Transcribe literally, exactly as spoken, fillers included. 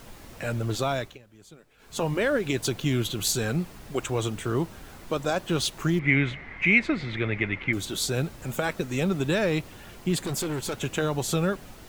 and the Messiah can't be a sinner. So Mary gets accused of sin, which wasn't true, but that just previews Jesus is going to get accused of sin. In fact, at the end of the day, he's considered such a terrible sinner,